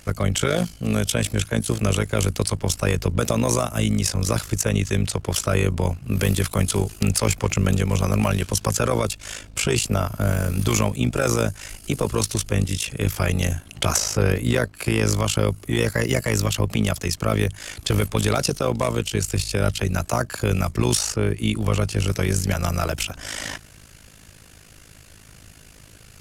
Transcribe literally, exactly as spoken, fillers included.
zakończę. Część mieszkańców narzeka, że to, co powstaje, to betonoza, a inni są zachwyceni tym, co powstaje, bo będzie w końcu coś, po czym będzie można normalnie pospacerować, przyjść na e, dużą imprezę i po prostu spędzić fajnie czas. Jak jest wasze, jaka, jaka jest wasza opinia w tej sprawie? Czy wy podzielacie te obawy, czy jesteście raczej na tak, na plus i uważacie, że to jest zmiana na lepsze?